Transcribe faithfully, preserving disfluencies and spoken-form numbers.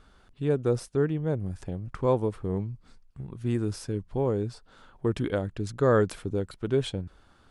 He had thus thirty men with him, twelve of whom, viz. the sepoys, were to act as guards for the expedition.